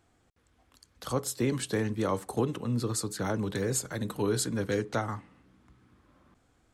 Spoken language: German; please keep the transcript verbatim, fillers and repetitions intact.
Trotzdem stellen wir aufgrund unseres sozialen Modells eine Größe in der Welt dar.